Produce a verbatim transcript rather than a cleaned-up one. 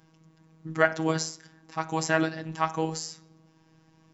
Bratwurst Taco Salad and Tacos